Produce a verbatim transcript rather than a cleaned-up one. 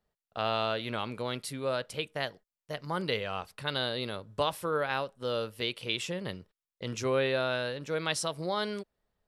uh, you know, I'm going to uh, take that that Monday off, kind of, you know, buffer out the vacation and enjoy uh, enjoy myself one